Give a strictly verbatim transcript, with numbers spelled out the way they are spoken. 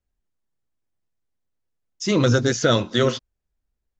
Sim, mas atenção, Deus